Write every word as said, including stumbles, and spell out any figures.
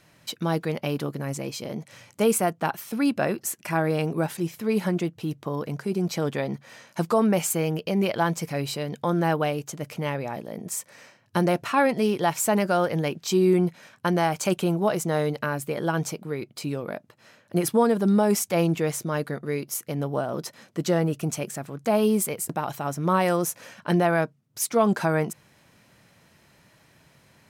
migrant aid organisation. They said that three boats carrying roughly three hundred people, including children, have gone missing in the Atlantic Ocean on their way to the Canary Islands. And they apparently left Senegal in late June, and they're taking what is known as the Atlantic route to Europe. And it's one of the most dangerous migrant routes in the world. The journey can take several days, it's about a thousand miles, and there are strong currents.